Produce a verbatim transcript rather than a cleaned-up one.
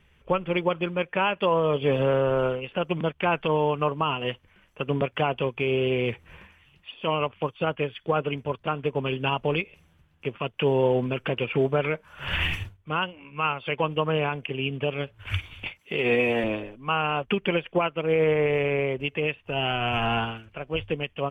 Quanto riguarda il mercato, eh, è stato un mercato normale, è stato un mercato che si sono rafforzate squadre importanti come il Napoli, che ha fatto un mercato super, ma, ma secondo me anche l'Inter, eh, ma tutte le squadre di testa, tra queste metto